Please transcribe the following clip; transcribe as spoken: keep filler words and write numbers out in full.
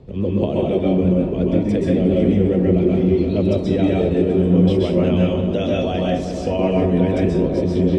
I'm not part of the government, I do take it over, you remember that I love to be out there doing most right now, that is far and going to